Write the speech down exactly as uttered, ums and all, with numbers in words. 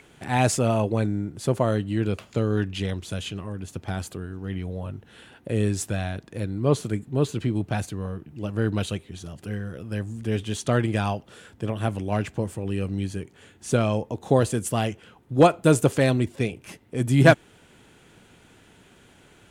as uh, when so far you're the third jam session artist to pass through Radio One, is that, and most of the most of the people who pass through are very much like yourself. They're they're they're just starting out. They don't have a large portfolio of music, so of course it's like, what does the family think? Do you have